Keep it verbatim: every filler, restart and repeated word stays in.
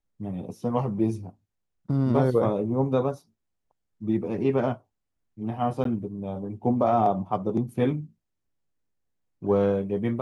يعني أساسا الواحد بيزهق. امم بس ايوه ايوه. فاليوم ده بس بيبقى إيه بقى، إن إحنا مثلا بن- بنكون بقى محضرين فيلم، وجايبين